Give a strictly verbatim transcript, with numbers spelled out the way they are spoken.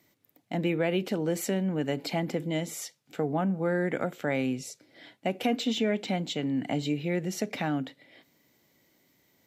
and be ready to listen with attentiveness for one word or phrase that catches your attention as you hear this account